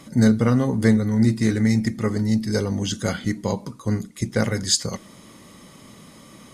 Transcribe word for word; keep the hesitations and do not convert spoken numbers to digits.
Nel brano vengono uniti elementi provenienti dalla musica hip hop con chitarre distorte.